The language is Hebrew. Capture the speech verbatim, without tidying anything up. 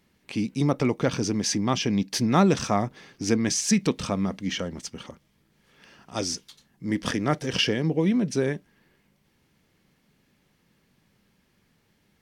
כי אם אתה לוקח איזו משימה שניתנה לך, זה מסית אותך מהפגישה עם עצמך. אז מבחינת איך שהם רואים את זה,